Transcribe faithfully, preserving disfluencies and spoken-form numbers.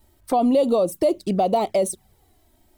from Lagos take Ibadan Express.